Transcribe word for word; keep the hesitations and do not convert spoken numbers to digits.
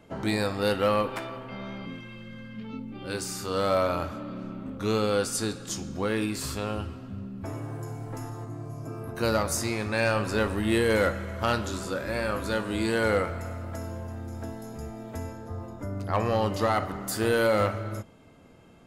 being lit up. It's a good situation because I'm seeing M's every year, hundreds of M's every year. I won't drop a tear.